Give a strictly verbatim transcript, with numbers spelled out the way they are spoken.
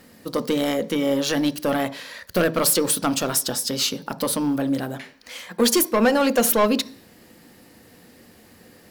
Sú to tie, tie ženy, ktoré, ktoré proste už sú tam čoraz častejšie. A to som veľmi rada. Už ste spomenuli to slovíčko